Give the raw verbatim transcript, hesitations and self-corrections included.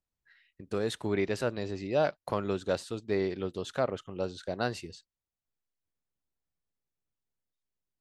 Entonces, cubrir esa necesidad con los gastos de los dos carros, con las ganancias.